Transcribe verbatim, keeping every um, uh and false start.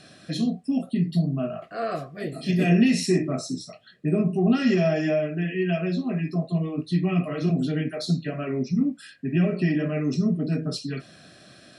raison pour qu'il tombe malade, ah, oui. qu'il a laissé passer ça. Et donc pour là, il y a, il y a, et la raison, elle est en tant que, par exemple, vous avez une personne qui a mal au genou, eh bien ok, il a mal au genou, peut-être parce qu'il a